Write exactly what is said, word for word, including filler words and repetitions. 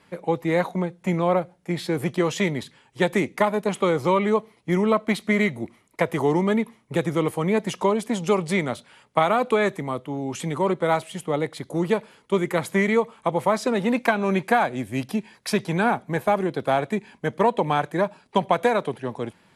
ότι έχουμε την ώρα της δικαιοσύνης. Γιατί κάθεται στο εδόλιο η Ρούλα Πισπυρίγκου, κατηγορούμενη για τη δολοφονία της κόρης της Τζορτζίνας. Παρά το αίτημα του συνηγόρου υπεράσπισης του Αλέξη Κούγια, το δικαστήριο αποφάσισε να γίνει κανονικά η δίκη. Ξεκινά μεθαύριο Τετάρτη με πρώτο μάρτυρα τον πατέρα των τριών κοριτσιών.